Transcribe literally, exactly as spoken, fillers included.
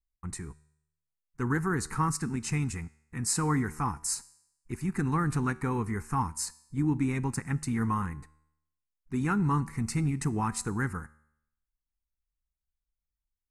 to. The river is constantly changing, and so are your thoughts. If you can learn to let go of your thoughts, you will be able to empty your mind. The young monk continued to watch the river.